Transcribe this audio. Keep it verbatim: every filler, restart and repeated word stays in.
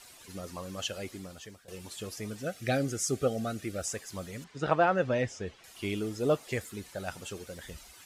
מהזמן ממה שראיתי מאנשים אחרים שעושים את זה, גם אם זה סופר רומנטי והסקס מדהים, וזה חוויה מבאסת, כאילו זה לא כיף להתקלח בשירות הנכים.